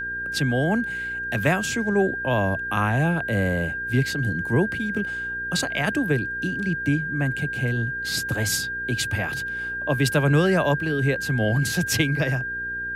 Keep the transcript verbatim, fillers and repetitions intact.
til morgen, erhvervspsykolog og ejer af virksomheden Grow People, og så er du vel egentlig det, man kan kalde stressekspert. Og hvis der var noget, jeg oplevede her til morgen, så tænker jeg,